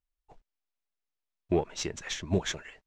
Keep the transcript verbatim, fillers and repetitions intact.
我们现在是陌生人。